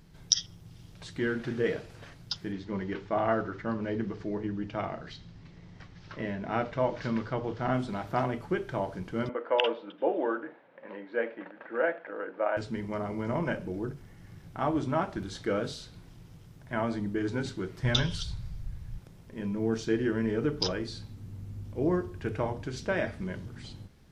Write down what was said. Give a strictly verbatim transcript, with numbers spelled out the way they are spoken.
scared to death that he's going to get fired or terminated before he retires. And I've talked to him a couple of times, and I finally quit talking to him because the board and the executive director advised me when I went on that board, I was not to discuss housing business with tenants in North City or any other place, or to talk to staff members.